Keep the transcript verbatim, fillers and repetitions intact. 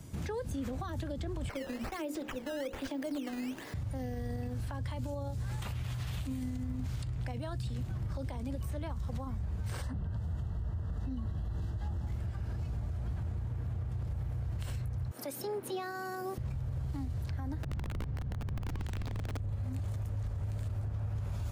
周几的话，这个真不确定。下一次直播我提前跟你们呃发开播，嗯，改标题和改那个资料，好不好？嗯，我在新疆。嗯，好呢。